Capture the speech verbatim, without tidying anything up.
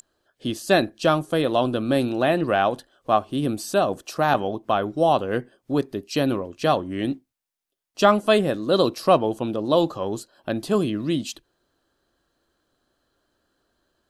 He sent Zhang Fei along the main land route, while he himself traveled by water with the general Zhao Yun. Zhang Fei had little trouble from the locals until he reached